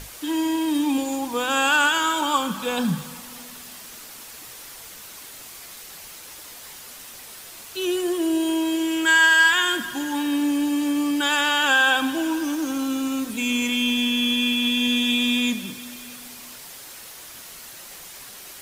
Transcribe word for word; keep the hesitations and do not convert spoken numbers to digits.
مباركة إنا كنا منذرين